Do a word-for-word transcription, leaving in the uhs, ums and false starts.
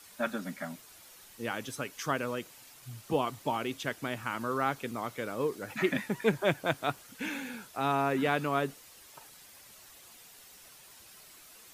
That doesn't count. Yeah, I just like try to like body check my hammer rack and knock it out, right? uh, yeah, no, I.